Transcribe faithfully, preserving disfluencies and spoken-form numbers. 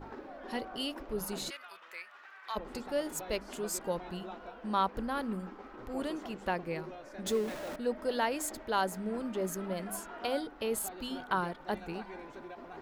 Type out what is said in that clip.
ਹਰੇਕ ਪੋਜੀਸ਼ਨ ਉੱਤੇ optical spectroscopy ਮਾਪਨਾਂ ਨੂੰ ਪੂਰਨ ਕੀਤਾ ਗਿਆ, ਜੋ ਲੋਕਲਾਈਜ਼ਡ plasmon resonance L S P R ਅਤੇ